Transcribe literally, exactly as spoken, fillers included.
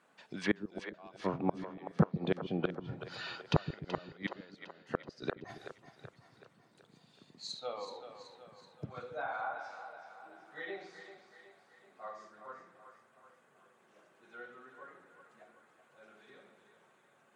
veer off of my presentation to talking about what you guys are interested in. So, with that, greetings. Are we recording? Is there a recording? Yeah. And a video?